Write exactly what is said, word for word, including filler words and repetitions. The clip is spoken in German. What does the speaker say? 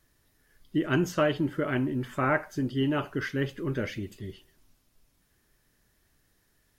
Die Anzeichen für einen Infarkt sind je nach Geschlecht unterschiedlich.